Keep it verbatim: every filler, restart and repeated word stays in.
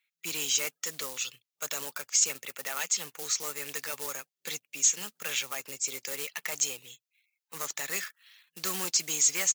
Переезжать ты должен, потому как всем преподавателям по условиям договора предписано проживать на территории академии. Во-вторых, думаю, тебе известно,